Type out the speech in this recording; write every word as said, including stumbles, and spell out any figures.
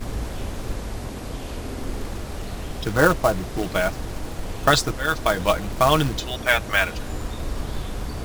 To verify the toolpath, press the Verify button found in the Toolpath Manager.